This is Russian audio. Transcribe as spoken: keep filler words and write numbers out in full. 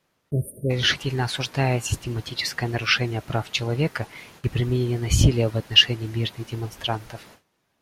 Я решительно осуждаю систематическое нарушение прав человека и применение насилия в отношении мирных демонстрантов.